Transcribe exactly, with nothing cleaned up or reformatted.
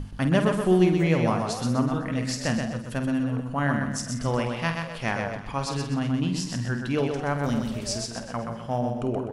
I never fully realized the number and extent of feminine requirements until a hack cab deposited my niece and her deal traveling cases at our hall door.